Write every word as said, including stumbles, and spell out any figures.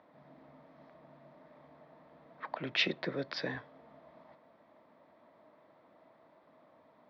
включи твц